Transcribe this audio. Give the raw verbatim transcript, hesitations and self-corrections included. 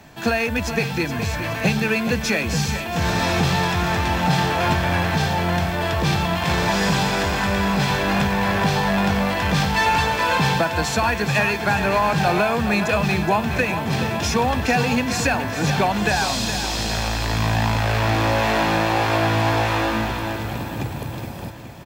claim its victims, hindering the chase. But the sight of Eric van der Aarden alone means only one thing. Sean Kelly himself has gone down.